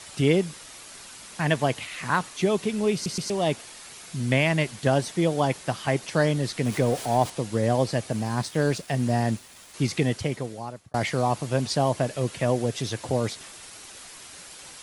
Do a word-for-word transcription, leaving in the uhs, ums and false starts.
did kind of like half jokingly say like, man, it does feel like the hype train is going to go off the rails at the Masters, and then he's going to take a lot of pressure off of himself at Oak Hill, which is, of course,